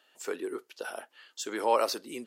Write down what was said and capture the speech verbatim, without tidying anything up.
följer upp det här. Så vi har alltså ett